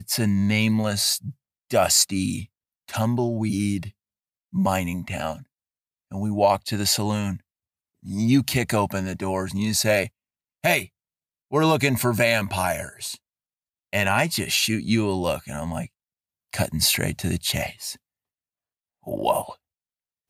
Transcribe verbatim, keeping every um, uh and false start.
It's a nameless, dusty, tumbleweed mining town. And we walk to the saloon. You kick open the doors and you say, "Hey, we're looking for vampires." And I just shoot you a look and I'm like, cutting straight to the chase. Whoa.